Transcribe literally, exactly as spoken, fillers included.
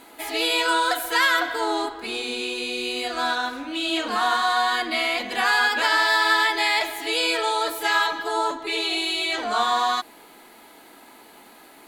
Svilu sam kupila, Milane Dragane, svilu sam kupila.